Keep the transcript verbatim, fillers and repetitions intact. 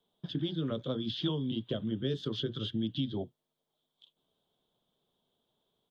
Ha recibido una tradición y que a mi vez os he transmitido.